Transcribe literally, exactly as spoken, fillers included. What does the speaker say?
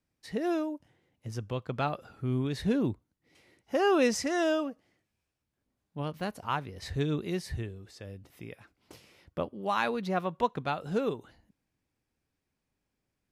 Who is a book about who is who. Who is who? Well, that's obvious. Who is who, said Thea. But why would you have a book about who?